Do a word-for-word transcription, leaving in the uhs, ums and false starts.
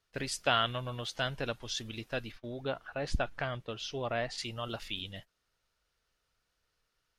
Tristano, nonostante la possibilità di fuga, resta accanto al suo re sino alla fine.